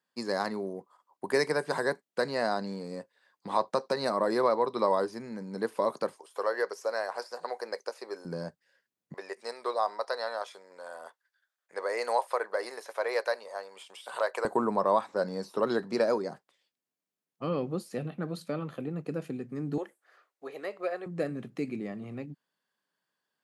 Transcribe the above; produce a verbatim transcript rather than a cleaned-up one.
الجيزة يعني و... وكده كده في حاجات تانية يعني، محطات تانية قريبة برضو لو عايزين نلف أكتر في أستراليا. بس أنا حاسس إن احنا ممكن نكتفي بال... بالاتنين دول عامة يعني، عشان آه، نبقى ايه نوفر الباقيين لسفرية تانية يعني، مش مش نحرق كده كله مرة واحدة يعني. أستراليا كبيرة قوي يعني. اه بص يعني احنا بص فعلا خلينا كده في الاتنين دول، وهناك بقى نبدأ نرتجل يعني هناك.